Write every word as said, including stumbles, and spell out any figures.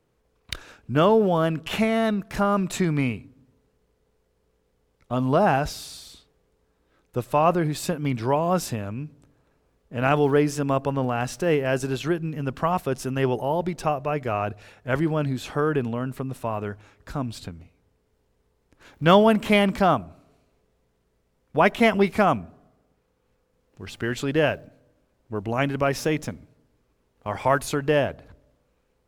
No one can come to me unless the Father who sent me draws him, and I will raise him up on the last day, as it is written in the prophets, and they will all be taught by God. Everyone who's heard and learned from the Father comes to me. No one can come. Why can't we come? We're spiritually dead. We're blinded by Satan. Our hearts are dead.